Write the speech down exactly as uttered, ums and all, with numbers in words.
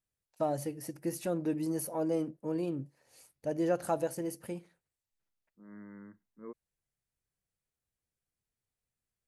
Enfin, c'est- cette question de business en ligne, en ligne, t'as déjà traversé l'esprit? Hmm,